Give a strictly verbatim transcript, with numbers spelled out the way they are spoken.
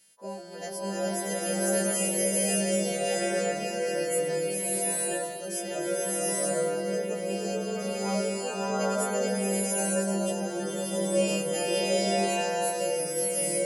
como las nuevas estrellas